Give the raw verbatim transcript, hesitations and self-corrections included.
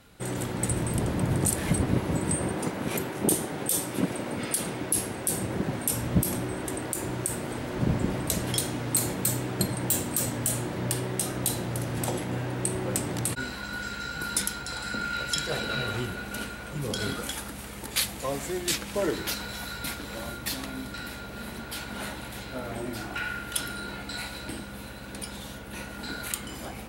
完成に引っ張る。